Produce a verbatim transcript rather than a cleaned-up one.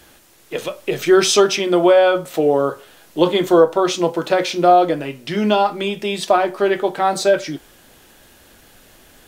If, if you're searching the web for looking for a personal protection dog and they do not meet these five critical concepts, you